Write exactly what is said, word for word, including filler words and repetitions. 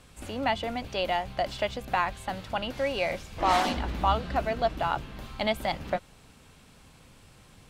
See measurement data that stretches back some twenty-three years following a fog-covered liftoff and ascent from